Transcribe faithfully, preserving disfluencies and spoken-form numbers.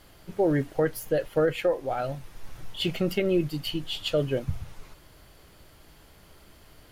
People reports that for a short while, she continued to teach children.